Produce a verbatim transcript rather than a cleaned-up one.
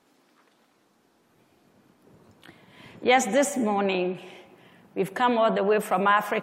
Yes, this morning, we've come all the way from Africa